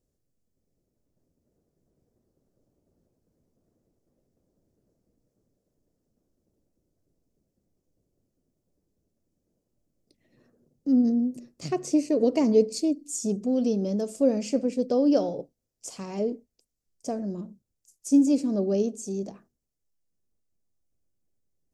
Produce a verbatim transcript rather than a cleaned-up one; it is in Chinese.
嗯，他其实我感觉这几部里面的富人是不是都有财，叫什么经济上的危机的？